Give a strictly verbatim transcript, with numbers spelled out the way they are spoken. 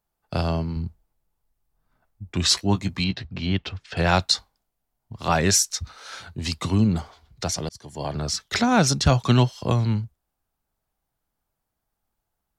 ähm, durchs Ruhrgebiet geht, fährt, reist, wie grün das alles geworden ist. Klar, es sind ja auch genug ähm,